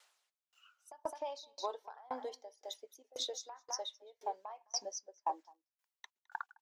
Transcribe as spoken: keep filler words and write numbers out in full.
Suffocation wurde vor allem durch das spezifische Schlagzeugspiel von Mike Smith bekannt.